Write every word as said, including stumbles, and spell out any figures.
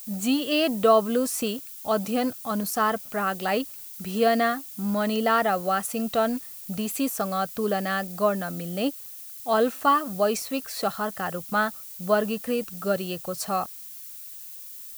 जिएडब्ल्युसी अध्ययनअनुसार प्रागलाई Vienna, Manila र Washington डिसीसँग तुलना गर्न मिल्ने अल्फा वैश्विक सहरका रूपमा वर्गीकृत गरिएको छ।